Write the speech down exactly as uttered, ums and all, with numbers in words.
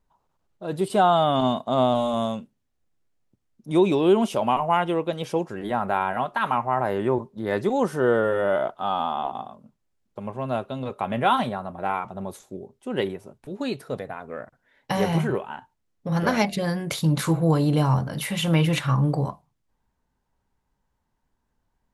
呃，就像呃，有有一种小麻花，就是跟你手指一样大，然后大麻花它也就也就是啊、怎么说呢，跟个擀面杖一样那么大吧，那么粗，就这意思，不会特别大个儿，也不是哎，软。哇，那还对，真挺出乎我意料的，确实没去尝过。